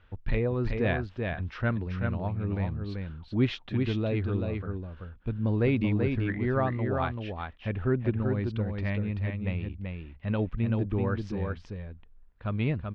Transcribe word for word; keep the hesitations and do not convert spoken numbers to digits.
pale as death, and trembling in all her limbs, wished to delay her lover. But Milady, with her ear on the watch, had heard the noise D'Artagnan had made, and opening the door said, "Come in."